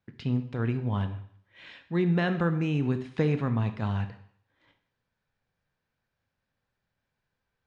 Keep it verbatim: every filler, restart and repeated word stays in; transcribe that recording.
thirteen thirty-one. Remember me with favor, my God.